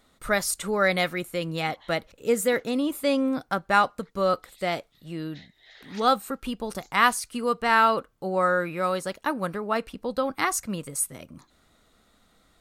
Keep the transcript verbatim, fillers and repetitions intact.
press tour and everything yet, but is there anything about the book that you'd love for people to ask you about, or you're always like, I wonder why people don't ask me this thing?